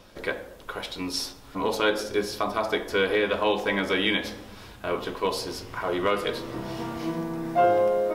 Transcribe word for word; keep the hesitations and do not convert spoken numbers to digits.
Get questions. Also, it's, it's fantastic to hear the whole thing as a unit, uh, which of course is how he wrote it.